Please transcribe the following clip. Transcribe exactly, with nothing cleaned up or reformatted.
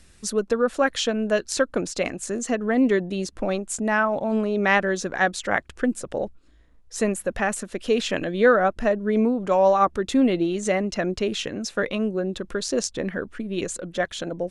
with the reflection that circumstances had rendered these points now only matters of abstract principle, since the pacification of Europe had removed all opportunities and temptations for England to persist in her previous objectionable